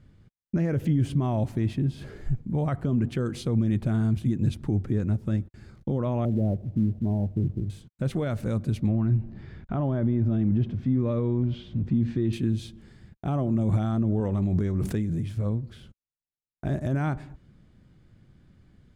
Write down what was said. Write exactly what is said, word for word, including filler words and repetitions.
They had a few small fishes. Boy, I come to church so many times to get in this pulpit, and I think, Lord, all I got is a few small fishes. That's the way I felt this morning. I don't have anything but just a few loaves and a few fishes. I don't know how in the world I'm going to be able to feed these folks. And I,